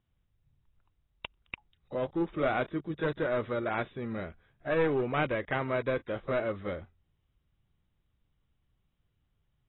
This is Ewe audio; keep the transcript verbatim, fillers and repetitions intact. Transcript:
Kɔkufle atikutsetse eve le asime eye wòma ɖeka me ɖe teƒe eve.